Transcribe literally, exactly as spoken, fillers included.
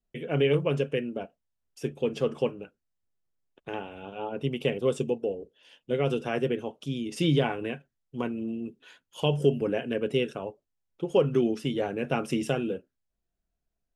อเมริกันฟุตบอลจะเป็นแบบศึกคนชนคนอ่ะอ่าที่มีแข่งทั่วซูเปอร์โบว์แล้วก็สุดท้ายจะเป็นฮอกกี้สี่อย่างเนี้ยมันครอบคลุมหมดแล้วในประเทศเขาทุกคนดูสี่อย่างเนี้ยตามซีซั่นเลย